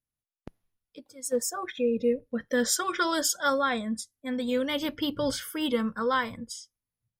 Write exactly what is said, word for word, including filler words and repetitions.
It is associated with the Socialist Alliance and the United People's Freedom Alliance.